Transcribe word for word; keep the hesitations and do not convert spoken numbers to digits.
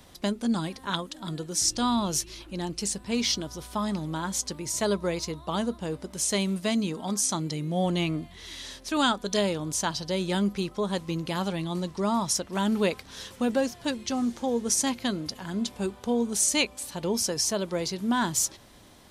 spent the night out under the stars in anticipation of the final Mass to be celebrated by the Pope at the same venue on Sunday morning. Throughout the day on Saturday, young people had been gathering on the grass at Randwick, where both Pope John Paul the Second and Pope Paul the Sixth had also celebrated Mass.